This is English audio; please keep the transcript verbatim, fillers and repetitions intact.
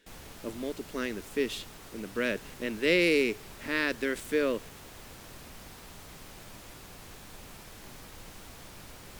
of multiplying the fish and the bread. And they had their fill.